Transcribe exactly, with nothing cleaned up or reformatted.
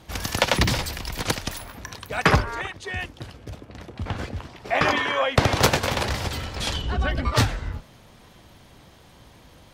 Got your attention! Enemy U A V! I'm taking fire!